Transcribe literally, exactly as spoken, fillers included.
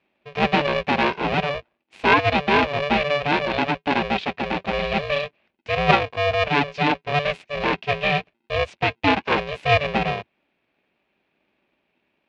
ತದನಂತರ ಅವರು ಸಾವಿರದ ಒಂಬೈನೂರ ನಲವತ್ತರ ದಶಕದ ಕೊನೆಯಲ್ಲಿ ತಿರುವಾಂಕೂರು ರಾಜ್ಯ ಪೊಲೀಸ್ ಇಲಾಖೆಗೆ ಇನ್ಸ್ಪೆಕ್ಟರ್ ಆಗಿ ಸೇರಿದರು.